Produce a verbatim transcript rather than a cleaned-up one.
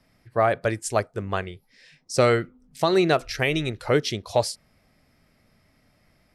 right? But it's like the money. So funnily enough, training and coaching costs